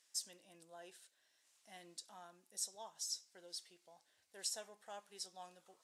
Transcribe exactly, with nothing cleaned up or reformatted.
investment in life, and um, it's a loss for those people. There are several properties along the